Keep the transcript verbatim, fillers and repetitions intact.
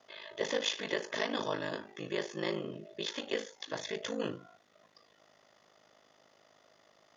Deshalb spielt es keine Rolle, wie wir es nennen. Wichtig ist, was wir tun.